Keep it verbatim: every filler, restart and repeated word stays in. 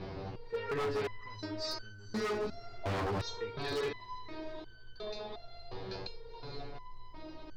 Presence in the speech.